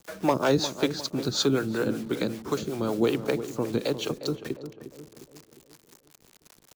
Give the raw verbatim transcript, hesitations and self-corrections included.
My eyes fixed on the cylinder and began pushing my way back from the edge of the pit.